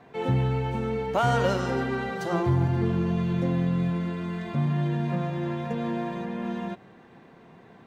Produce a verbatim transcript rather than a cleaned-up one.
pas le temps.